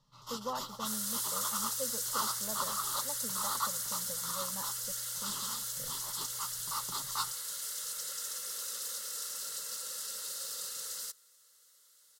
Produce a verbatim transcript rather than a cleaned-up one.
His watch is on his wrist, and his favourite choice leather, but luckily that sort of thing doesn't really match the station master.